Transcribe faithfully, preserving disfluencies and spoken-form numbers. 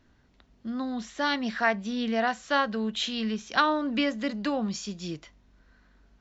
ну сами ходили рассаду учились а он бездарь дома сидит